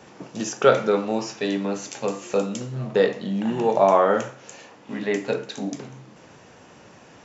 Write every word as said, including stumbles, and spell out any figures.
describe the most famous person that you are related to